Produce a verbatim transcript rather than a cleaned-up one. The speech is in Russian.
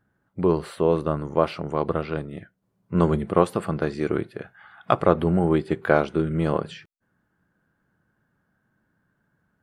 был создан в вашем воображении. Но вы не просто фантазируете, а продумываете каждую мелочь.